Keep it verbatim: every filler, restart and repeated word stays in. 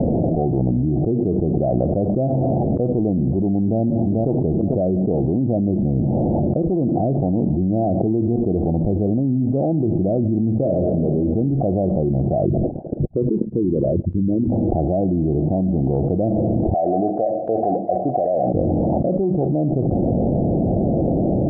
olduğunu tek tek tekrarla hatta Apple'ın durumundan çok da hikayesi olduğunu zannetmeyin. Apple'ın iPhone'u dünya akıllı cep telefonu pazarının yüzde on beş ila yirmisi arasında değişen bir pazar payına sahip. Satış sayıları açısından pazar lideri Samsung olsa da pahalılıkta Apple açık ara verdi. Apple toplam satış